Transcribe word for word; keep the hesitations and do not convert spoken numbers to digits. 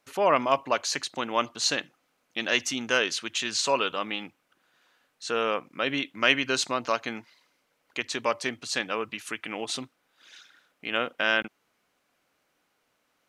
far I'm up like six point one percent in eighteen days, which is solid. I mean, so maybe maybe this month I can get to about ten percent. That would be freaking awesome, you know. And